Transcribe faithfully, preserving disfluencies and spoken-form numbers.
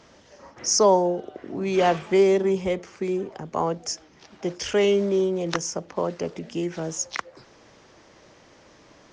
So we are very happy about the training and the support that you gave us.